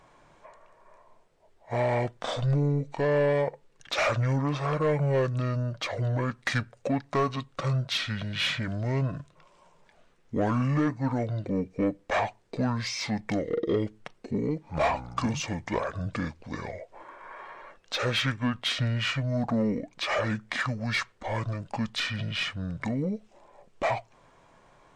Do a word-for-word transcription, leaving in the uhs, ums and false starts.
아, 부모가 자녀를 사랑하는 정말 깊고 따뜻한 진심은 원래 그런 거고 바꿀 수도 없고 바뀌어서도 안 되고요. 자식을 진심으로 잘 키우고 싶어하는 그 진심도 바꾸고